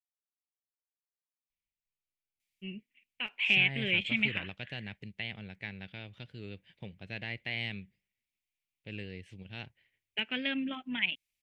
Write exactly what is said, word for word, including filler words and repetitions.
อืมปรับแพ้ใช่ไปเลยครับก็คือแบบใช่ไหมคะเราก็จะนับเป็นแต้มเอาละกันแล้วก็ก็คือผมก็จะได้แต้มไปเลยสมมุติถ้าแล้วก็เริ่มรอบใหม่